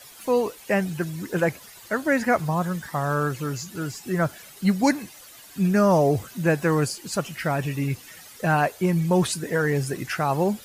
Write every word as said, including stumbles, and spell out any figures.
full, and the like everybody's got modern cars. There's there's you know you wouldn't know that there was such a tragedy uh, in most of the areas that you travel.